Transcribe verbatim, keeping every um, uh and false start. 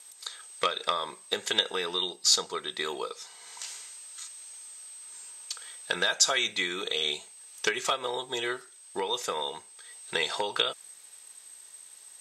but um, infinitely a little simpler to deal with. And that's how you do a thirty-five millimeter roll of film in a Holga